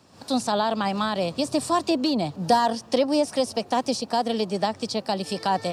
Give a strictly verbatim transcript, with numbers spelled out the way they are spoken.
Un salar mai mare este foarte bine, dar trebuie să respectate și cadrele didactice calificate.